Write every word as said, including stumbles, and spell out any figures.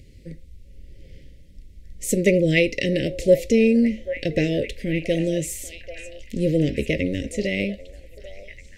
something light and uplifting about chronic illness, you will not be getting that today.